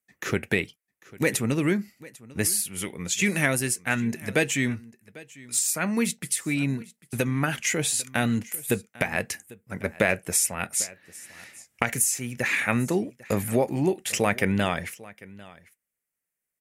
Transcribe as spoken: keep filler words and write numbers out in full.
could be. Went to another room. This was one of the student houses, and the bedroom sandwiched between the mattress and the bed, like the bed, the slats. I could see the handle of what looked like a knife.